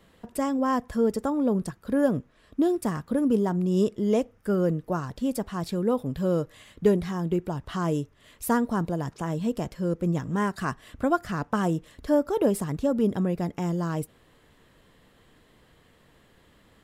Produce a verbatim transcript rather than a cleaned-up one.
แจ้งว่าเธอจะต้องลงจากเครื่องเนื่องจากเครื่องบินลำนี้เล็กเกินกว่าที่จะพาเชลโลของเธอเดินทางโดยปลอดภัยสร้างความประหลาดใจให้แก่เธอเป็นอย่างมากค่ะเพราะว่าขาไปเธอก็โดยสารเที่ยวบินอเมริกันแอร์ไลน์